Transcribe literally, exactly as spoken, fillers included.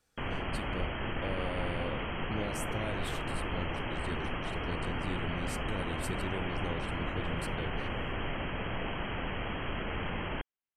Типа, э, мы остались, что-то сможем сделать, что платить неделю, мы искали, и вся деревня знала, что мы ходим искать.